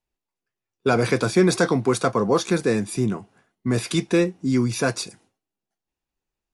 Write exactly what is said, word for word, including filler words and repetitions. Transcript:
La vegetación está compuesta por bosques de encino, mezquite y huizache.